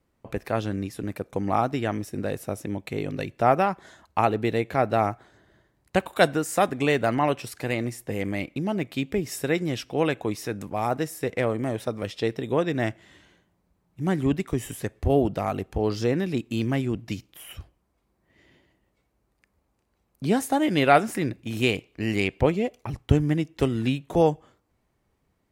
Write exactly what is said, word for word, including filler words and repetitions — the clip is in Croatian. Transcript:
opet kažem, nisu nekako mladi, ja mislim da je sasvim ok onda i tada, ali bi rekao da, tako kad sad gledam, malo ću skreniti s teme, imam ekipe iz srednje škole koji se dvadeset, evo imaju sad dvadeset četiri godine, ima ljudi koji su se poudali, poženili i imaju dicu. Ja stane ne razmislim, je, lijepo je, ali to je meni toliko